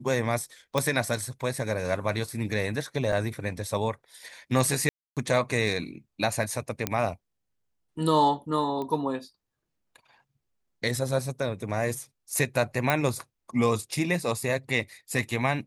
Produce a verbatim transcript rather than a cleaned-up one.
Además, pues en las salsas puedes agregar varios ingredientes que le da diferente sabor. No sé si has escuchado que el- la salsa tatemada, No, no, ¿cómo es? esa salsa tatemada es, se tateman los, los chiles, o sea que se queman